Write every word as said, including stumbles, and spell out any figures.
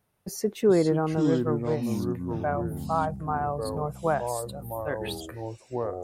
It is situated on the River Wiske, about five miles northwest of Thirsk.